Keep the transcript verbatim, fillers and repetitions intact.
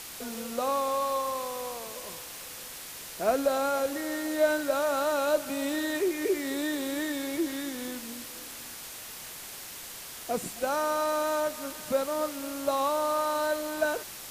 الله ألا لي لابين أستغفر الله